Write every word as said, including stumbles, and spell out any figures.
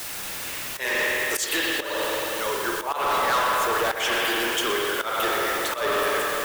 And the skid plate, you know, you're bottoming out before you actually get into it. You're not getting in tight.